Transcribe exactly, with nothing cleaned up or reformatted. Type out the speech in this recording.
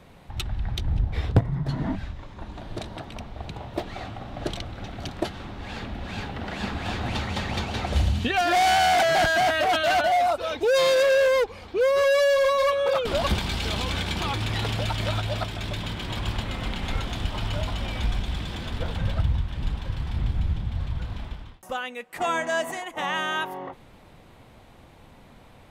Buying a car doesn't have